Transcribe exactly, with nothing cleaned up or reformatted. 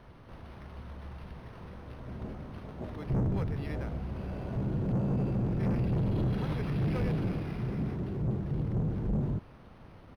これここは手に入れたい。え、何？マジで手に入れたやつ？